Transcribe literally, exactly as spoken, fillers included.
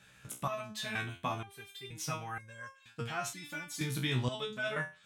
bottom ten, bottom fifteen, somewhere in there. The pass defense seems to be a little bit better,